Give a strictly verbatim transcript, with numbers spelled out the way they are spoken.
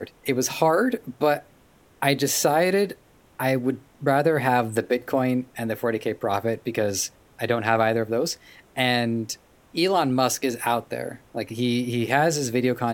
It was hard, but I decided I would rather have the Bitcoin and the forty K profit because I don't have either of those. And Elon Musk is out there. Like he, he has his video content